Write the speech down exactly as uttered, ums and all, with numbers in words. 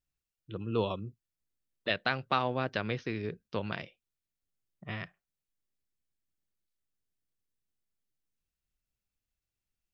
หลวมๆแต่ตั้งเป้าว่าจะไม่ซื้อตัวใหม่อา